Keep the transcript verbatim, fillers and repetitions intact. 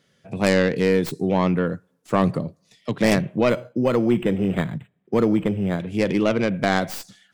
player is Wander Franco. Okay. Man, what what a weekend he had. What a weekend he had. He had eleven at-bats,